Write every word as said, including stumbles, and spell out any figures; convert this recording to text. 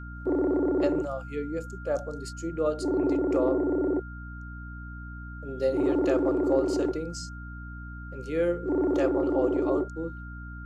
And now here you have to tap on these three dots in the top, and then here tap on call settings, and here tap on audio output,